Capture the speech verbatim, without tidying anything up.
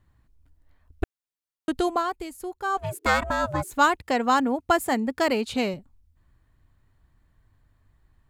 ઋતુમાં તે સૂકા વિસ્તારમાં વસવાટ કરવાનું પસંદ કરે છે.